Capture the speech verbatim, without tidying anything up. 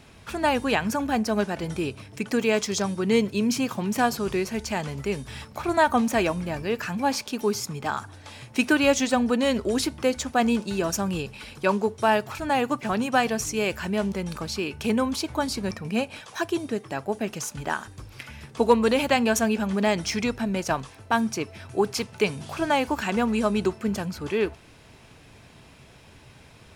코로나십구 양성 판정을 받은 뒤 빅토리아 주정부는 임시 검사소를 설치하는 등 코로나 검사 역량을 강화시키고 있습니다. 빅토리아 주정부는 오십 대 초반인 이 여성이 영국발 코로나십구 변이 바이러스에 감염된 것이 게놈 시퀀싱을 통해 확인됐다고 밝혔습니다. 보건부는 해당 여성이 방문한 주류 판매점, 빵집, 옷집 등 코로나십구 감염 위험이 높은 장소를